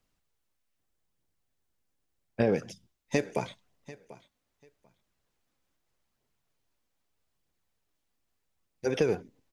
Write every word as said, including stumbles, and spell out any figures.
Evet. Hep var. Tabii tabii.